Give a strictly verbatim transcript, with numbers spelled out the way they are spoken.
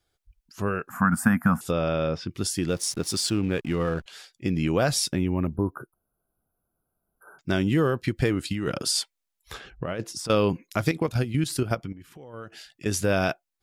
For for the sake of uh, simplicity, let's let's assume that you're in the U S and you want to book. Now in Europe, you pay with euros, right? So I think what used to happen before is that